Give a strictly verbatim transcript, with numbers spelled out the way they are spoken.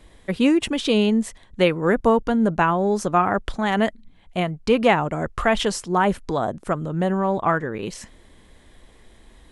They're huge machines. They rip open the bowels of our planet and dig out our precious lifeblood from the mineral arteries.